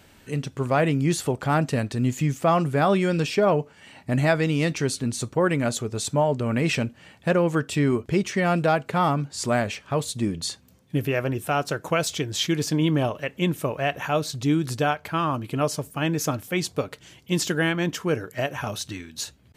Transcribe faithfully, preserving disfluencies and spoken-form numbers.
into providing useful content. And if you found value in the show and have any interest in supporting us with a small donation, head over to patreon.com slash housedudes. And if you have any thoughts or questions, shoot us an email at info at housedudes dot com. You can also find us on Facebook, Instagram, and Twitter at housedudes.